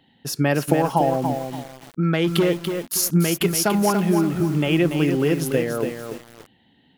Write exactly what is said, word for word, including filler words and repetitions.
this metaphor, metaphor home, home, make it, make it, make it someone, someone who, who natively lives there, there